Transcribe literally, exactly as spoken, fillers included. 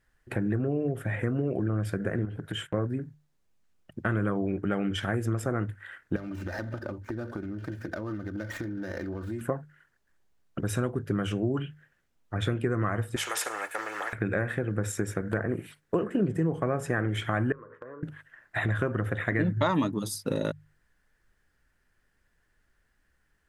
كلمه وفهمه وقول له انا صدقني ما كنتش فاضي. انا لو لو مش عايز مثلا، لو مش بحبك او كده، كنت ممكن في الاول ما اجيبلكش ال- الوظيفه، بس انا كنت مشغول، عشان كده ما عرفتش مثلا اكمل معاك للاخر. بس صدقني قول كلمتين وخلاص، يعني مش هعلمك، فاهم؟ احنا خبره في الحاجات أنا دي. فاهمك بس